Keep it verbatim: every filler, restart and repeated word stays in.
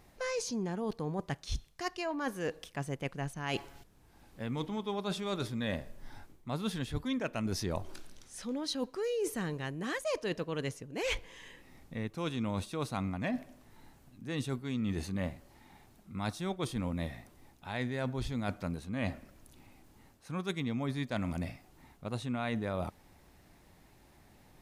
大使になろうと思ったきっかけをまず聞かせてください。えもともと私はですね、松戸市の職員だったんですよ。その職員さんがなぜというところですよね。えー、当時の市長さんがね、全職員にですね、町おこしのねアイデア募集があったんですね。その時に思いついたのがね、私のアイデアは